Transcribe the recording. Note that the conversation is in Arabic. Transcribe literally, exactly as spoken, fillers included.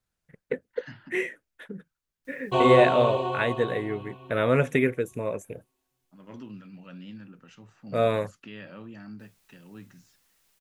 هي اه عايدة الأيوبي، أنا عمال أفتكر في اسمها أصلا. انا برضو من المغنيين اللي بشوفهم اه. اذكياء قوي. عندك ويجز،